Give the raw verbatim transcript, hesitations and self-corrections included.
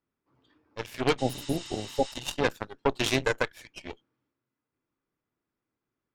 Elle fut reconstruite pour fortifier afin de protéger d'attaques futures.